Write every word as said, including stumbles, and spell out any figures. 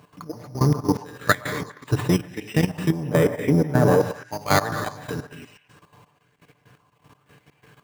What wonderful surprises to think the change you made in the matter of our absence.